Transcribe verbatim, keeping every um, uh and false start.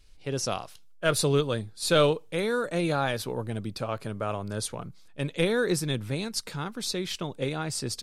hit us off. Absolutely. So Air A I is what we're going to be talking about on this one. And Air is an advanced conversational A I system